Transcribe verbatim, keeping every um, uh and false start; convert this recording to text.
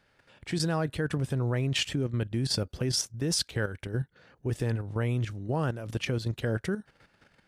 Choose an allied character within range two of Medusa. Place this character within range one of the chosen character.